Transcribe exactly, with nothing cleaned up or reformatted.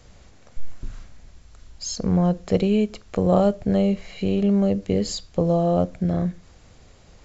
смотреть платные фильмы бесплатно